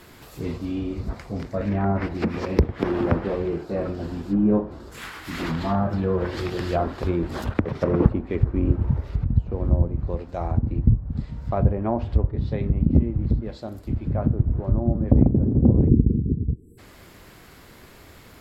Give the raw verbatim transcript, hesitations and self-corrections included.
e di accompagnare di la gioia eterna di Dio, di Mario e degli altri preti che qui sono ricordati. Padre nostro che sei nei cieli, sia santificato il tuo nome, venga il tuo regno.